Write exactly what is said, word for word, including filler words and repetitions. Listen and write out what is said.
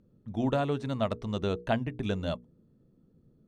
ഗൂഢാലോചന നടത്തുന്നത് കണ്ടിട്ടില്ലെന്ന്